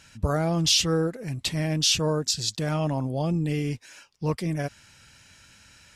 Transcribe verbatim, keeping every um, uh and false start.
brown shirt and tan shorts is down on one knee looking at